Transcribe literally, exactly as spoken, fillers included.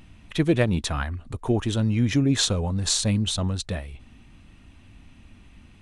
Active at any time, the court is unusually so on this same summer's day.